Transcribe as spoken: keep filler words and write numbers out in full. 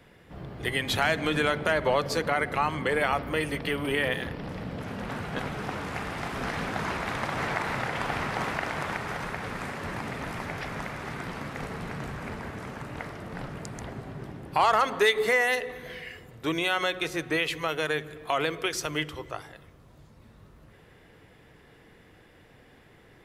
लेकिन शायद मुझे लगता है बहुत से कार्य काम मेरे हाथ में ही लिखे हुए हैं। और हम देखें दुनिया में किसी देश में अगर एक ओलंपिक समिट होता है